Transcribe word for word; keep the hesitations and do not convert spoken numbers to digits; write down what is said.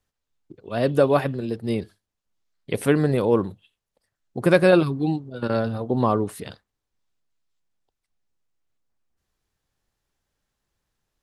وهيبدأ بواحد من الاتنين، يا فيرمين يا اولمو. وكده كده الهجوم آه، الهجوم معروف يعني.